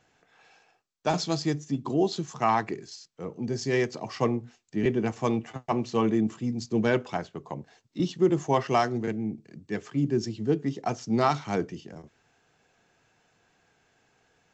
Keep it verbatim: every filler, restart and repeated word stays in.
Das, was jetzt die große Frage ist, und das ist ja jetzt auch schon die Rede davon, Trump soll den Friedensnobelpreis bekommen. Ich würde vorschlagen, wenn der Friede sich wirklich als nachhaltig erweist,